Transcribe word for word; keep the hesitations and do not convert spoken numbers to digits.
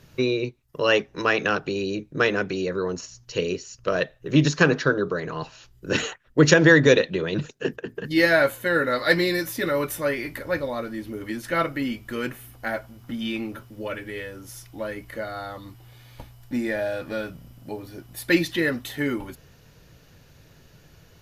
be like might not be might not be everyone's taste, but if you just kind of turn your brain off, which I'm very good at doing. Yeah, fair enough. I mean, it's you know, it's like like a lot of these movies. It's got to be good at being what it is. Like um, the uh, the what was it? Space Jam two.